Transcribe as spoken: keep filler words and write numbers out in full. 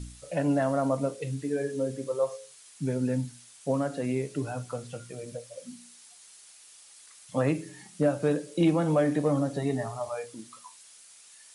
N lambda मतलब integrated multiple of wavelength होना चाहिए to have constructive interference, right. या फिर इवन मल्टीपल होना चाहिए लैम्बडा बाय टू का।